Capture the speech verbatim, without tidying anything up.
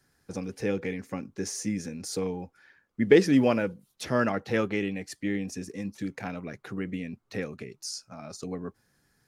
on the tailgating front this season. So we basically want to turn our tailgating experiences into kind of like Caribbean tailgates. Uh, so where we're